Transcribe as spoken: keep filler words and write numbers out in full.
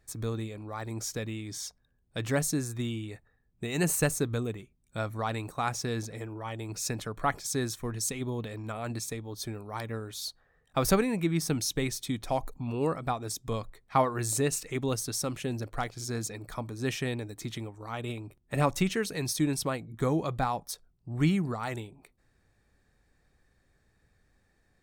Accessibility in Writing Studies addresses the, the inaccessibility of writing classes and writing center practices for disabled and non-disabled student writers. I was hoping to give you some space to talk more about this book, how it resists ableist assumptions and practices in composition and the teaching of writing, and how teachers and students might go about rewriting